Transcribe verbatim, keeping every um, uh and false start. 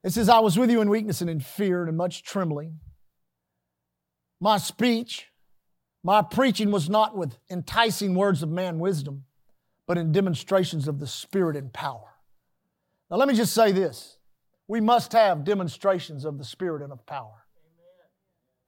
It says, I was with you in weakness and in fear and in much trembling. My speech, my preaching was not with enticing words of man wisdom, but in demonstrations of the Spirit and power. Now let me just say this. We must have demonstrations of the Spirit and of power.